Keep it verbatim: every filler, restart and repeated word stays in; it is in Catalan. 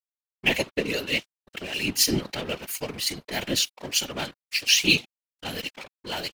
En aquest període realitzen notables reformes internes conservant, això sí, la de, la de